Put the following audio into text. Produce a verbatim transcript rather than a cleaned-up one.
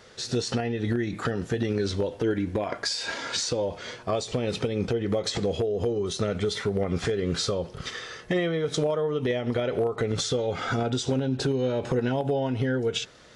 This ninety degree crimp fitting is about thirty bucks. So I was planning on spending thirty bucks for the whole hose, not just for one fitting. So anyway, it's water over the dam, got it working. So I uh, just went into uh, put an elbow on here, which